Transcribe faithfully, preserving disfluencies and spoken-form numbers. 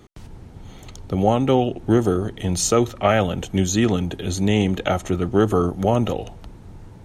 The Wandle River in South Island, New Zealand is named after the River Wandle.